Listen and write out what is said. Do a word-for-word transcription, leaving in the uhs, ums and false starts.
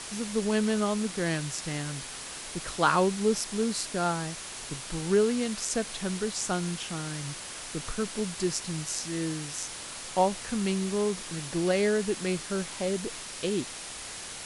of the women on the grandstand, the cloudless blue sky, the brilliant September sunshine, the purple distances, all commingled in a glare that made her head ache.